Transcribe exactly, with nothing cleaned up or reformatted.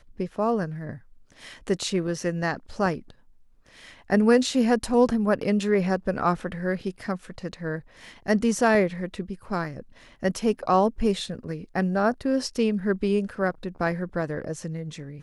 befallen her, that she was in that plight. And when she had told him what injury had been offered her, he comforted her, and desired her to be quiet, and take all patiently, and not to esteem her being corrupted by her brother as an injury.